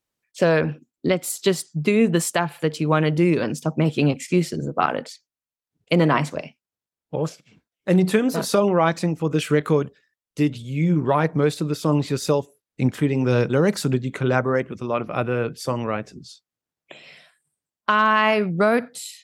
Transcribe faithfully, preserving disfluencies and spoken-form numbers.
So let's just do the stuff that you want to do and stop making excuses about it in a nice way. Awesome. And in terms of songwriting for this record, did you write most of the songs yourself, including the lyrics, or did you collaborate with a lot of other songwriters? I wrote